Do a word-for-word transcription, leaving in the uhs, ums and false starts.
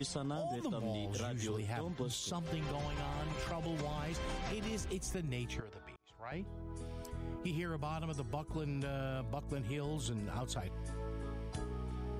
All the malls usually have something going on trouble-wise. It is, it's the nature of the beast, right? You hear about them at the Buckland, uh, Buckland Hills and outside